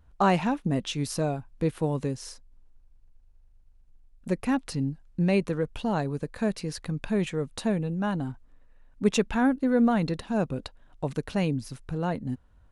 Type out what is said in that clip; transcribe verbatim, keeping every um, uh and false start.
I have met you, sir, before this." The captain made the reply with a courteous composure of tone and manner, which apparently reminded Herbert of the claims of politeness.